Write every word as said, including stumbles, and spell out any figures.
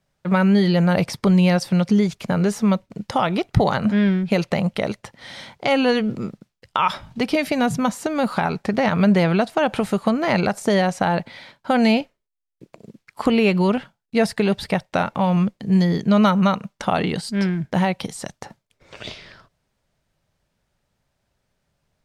man nyligen har exponerats för något liknande som har tagit på en, mm. helt enkelt. Eller, ja, det kan ju finnas massor med skäl till det, men det är väl att vara professionell, att säga så här, hörni, kollegor, jag skulle uppskatta om ni, någon annan tar just mm. det här caset.